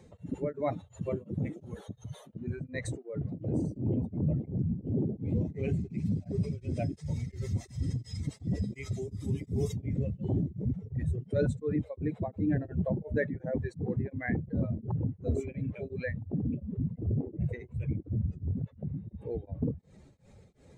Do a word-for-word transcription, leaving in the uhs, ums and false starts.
World one, world one, next world. This is next to world one. This twelve to the that is committed three, four, three, four, okay, so twelve story public parking, and on top of that you have this podium and uh, the swimming pool and okay. Oh wow.